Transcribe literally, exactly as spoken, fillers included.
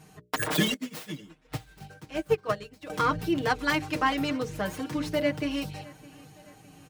ऐसे कॉलीग जो आपकी लव लाइफ के बारे में मुसलसल पूछते रहते हैं,